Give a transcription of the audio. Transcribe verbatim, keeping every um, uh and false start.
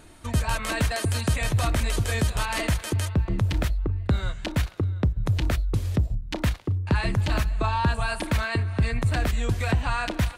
Du kam mal, dass ich Hip-Hop nicht begreif. Alter, was, du hast mein Interview gehabt.